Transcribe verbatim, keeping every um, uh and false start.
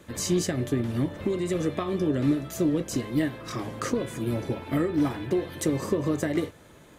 七项罪名，目的就是帮助人们自我检验，好克服诱惑，而懒惰就赫赫在列。